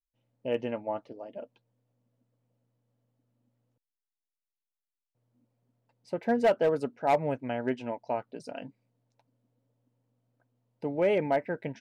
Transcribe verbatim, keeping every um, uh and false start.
that I didn't want to light up. So it turns out there was a problem with my original clock design. The way a microcontroller